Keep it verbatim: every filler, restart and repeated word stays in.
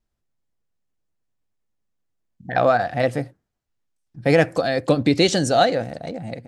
هو هي الفكره، فكره الكمبيوتيشنز، ايوه ايوه هي